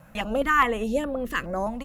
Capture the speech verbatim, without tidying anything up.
ยังไม่ได้เลยเฮียมึงสั่งน้องดิ